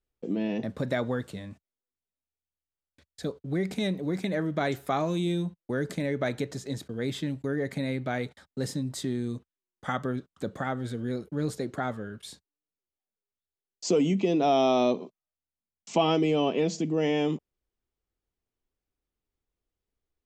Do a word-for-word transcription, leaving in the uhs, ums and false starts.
man, and put that work in. So where can where can everybody follow you? Where can everybody get this inspiration? Where can everybody listen to proper the Proverbs of real real estate proverbs? So you can uh, find me on Instagram.